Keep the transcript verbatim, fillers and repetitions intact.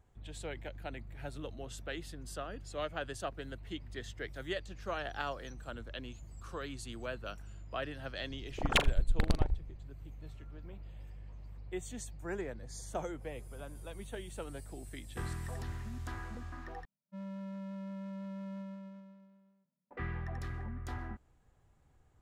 just so it kind of has a lot more space inside. So I've had this up in the Peak District. I've yet to try it out in kind of any crazy weather, but I didn't have any issues with it at all when I took it to the Peak District with me. It's just brilliant. It's so big. But then let me show you some of the cool features.